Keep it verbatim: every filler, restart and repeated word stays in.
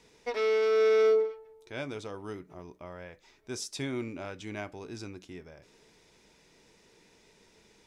Okay, there's our root, our, our A. This tune, uh, June Apple, is in the key of A.